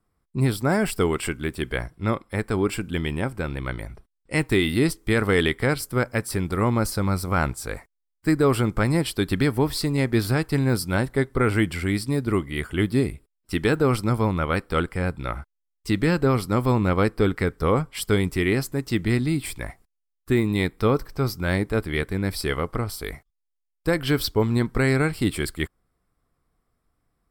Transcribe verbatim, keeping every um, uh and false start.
Не знаю, что лучше для тебя, но это лучше для меня в данный момент. Это и есть первое лекарство от синдрома самозванца. Ты должен понять, что тебе вовсе не обязательно знать, как прожить жизни других людей. Тебя должно волновать только одно. Тебя должно волновать только то, что интересно тебе лично. Ты не тот, кто знает ответы на все вопросы. Также вспомним про иерархических.